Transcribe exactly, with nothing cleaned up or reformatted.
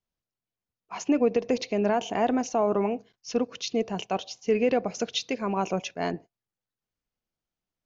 Бас нэг удирдагч генерал армиасаа урван сөрөг хүчний талд орж цэргээрээ босогчдыг хамгаалуулж байна.